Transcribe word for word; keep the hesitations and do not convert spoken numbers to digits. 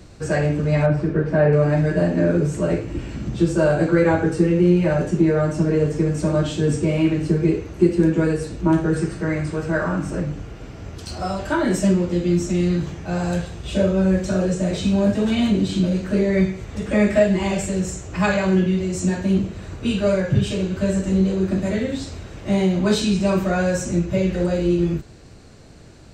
Exciting for me. I was super excited when I heard that news. It was like just a, a great opportunity uh, to be around somebody that's given so much to this game and to get, get to enjoy this, my first experience with her, honestly. Uh, kind of the same what they've been saying. Uh, Shova told us that she wanted to win, and she made it clear, clear and cut and asked us how y'all want to do this. And I think we grow to appreciate it because at the end of the day we're competitors, and what she's done for us and paved the way to even